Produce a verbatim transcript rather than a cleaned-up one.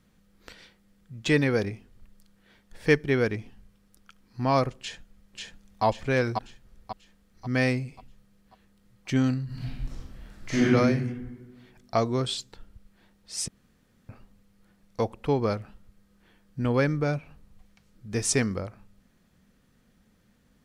January, February, March, April, May, June, July, August, September, October, November, December.